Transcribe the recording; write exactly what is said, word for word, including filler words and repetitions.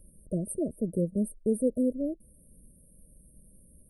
That's not forgiveness, is it, Edward?